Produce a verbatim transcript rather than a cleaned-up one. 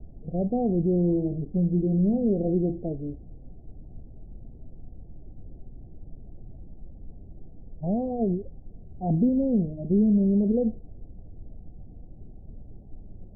Rata वो जो recent video में है रवि गुप्ता की हाँ अभी नहीं अभी नहीं मतलब